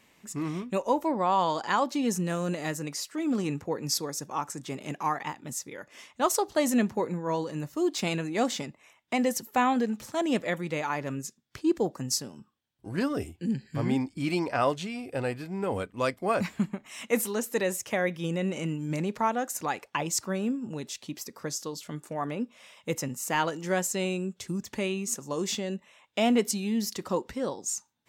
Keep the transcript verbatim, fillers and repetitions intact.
Mm-hmm. You know, overall, algae is known as an extremely important source of oxygen in our atmosphere. It also plays an important role in the food chain of the ocean, and is found in plenty of everyday items people consume. Really? Mm-hmm. I mean, eating algae, and I didn't know it. Like what? It's listed as carrageenan in many products like ice cream, which keeps the crystals from forming. It's in salad dressing, toothpaste, lotion, and it's used to coat pills.